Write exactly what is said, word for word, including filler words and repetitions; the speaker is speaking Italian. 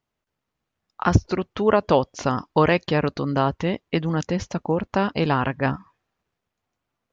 Ha struttura tozza, orecchie arrotondate ed una testa corta e larga.